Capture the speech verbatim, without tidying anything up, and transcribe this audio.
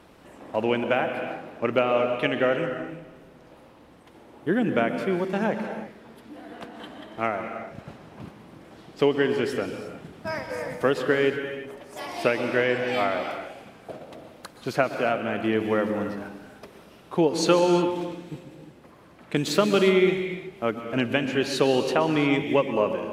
All the way in the back? What about kindergarten? You're in the back too, what the heck? All right. So what grade is this then? First. First grade? Second, Second grade? All right. Just have to have an idea of where everyone's at. Cool, so can somebody, uh, an adventurous soul, tell me what love is?